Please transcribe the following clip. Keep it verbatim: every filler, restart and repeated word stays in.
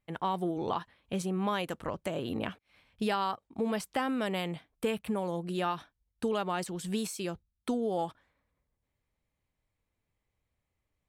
avulla esim. Maitoproteiinia. Ja mun mielestä tämmöinen teknologia, tulevaisuusvisio tuo